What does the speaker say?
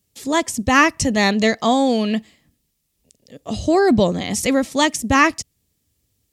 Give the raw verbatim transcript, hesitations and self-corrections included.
reflects back to them their own horribleness. It reflects back to